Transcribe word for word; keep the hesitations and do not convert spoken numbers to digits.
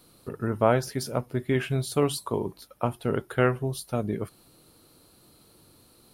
revised his application source code after a careful study of